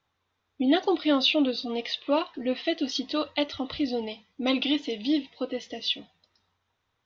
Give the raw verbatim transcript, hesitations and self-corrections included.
Une incompréhension de son exploit le fait aussitôt être emprisonné, malgré ses vives protestations.